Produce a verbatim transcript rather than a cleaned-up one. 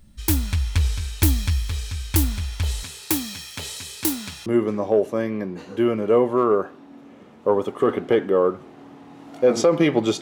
Moving the whole thing and doing it over, or, or with a crooked pick guard. And some people just